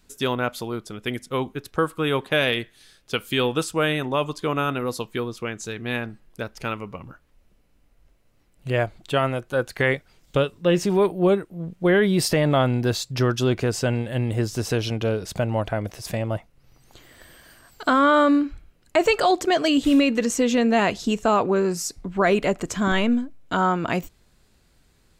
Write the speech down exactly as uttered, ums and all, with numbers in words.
deal in absolutes, and I think it's oh, it's perfectly okay to feel this way and love what's going on, and also feel this way and say, man, that's kind of a bummer. Yeah, John, that that's great. But Lacey, what what where you stand on this George Lucas and, and his decision to spend more time with his family? Um, I think ultimately he made the decision that he thought was right at the time. Um, I. Th-